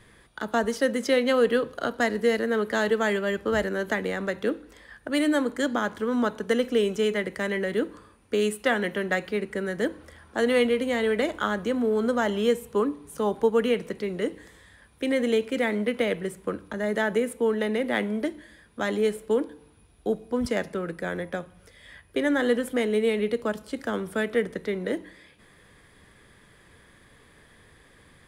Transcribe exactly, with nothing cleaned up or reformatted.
അപ്പോൾ അത് ശ്രദ്ധിച്ചു കഴിഞ്ഞാൽ ഒരു പരിധി വരെ നമുക്ക് ആ ഒരു വഴുവഴുപ്പ് വരുന്നത് തടയാൻ പറ്റും. അപ്പോൾ ഇനി നമുക്ക് ബാത്റൂം മൊത്തത്തിൽ ക്ലീൻ ചെയ്തെടുക്കാനുള്ളൊരു പേസ്റ്റാണ് കേട്ടോ ഉണ്ടാക്കിയെടുക്കുന്നത്. അതിന് വേണ്ടിയിട്ട് ഞാനിവിടെ ആദ്യം മൂന്ന് വലിയ സ്പൂൺ സോപ്പ് പൊടി എടുത്തിട്ടുണ്ട്. പിന്നെ ഇതിലേക്ക് രണ്ട് ടേബിൾ സ്പൂൺ, അതായത് അതേ സ്പൂണിൽ തന്നെ രണ്ട് വലിയ സ്പൂൺ ഉപ്പും ചേർത്ത് കൊടുക്കുകയാണ് കേട്ടോ. പിന്നെ നല്ലൊരു സ്മെല്ലിന് വേണ്ടിയിട്ട് കുറച്ച് കംഫർട്ട് എടുത്തിട്ടുണ്ട്.